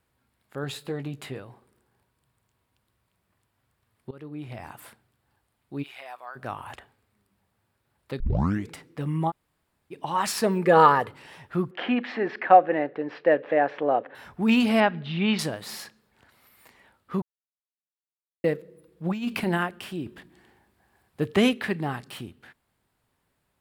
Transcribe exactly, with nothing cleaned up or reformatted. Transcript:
Verse thirty-two. What do we have? We have our God. The great, the mighty, the awesome God who keeps his covenant and steadfast love. We have Jesus who that we cannot keep, that they could not keep.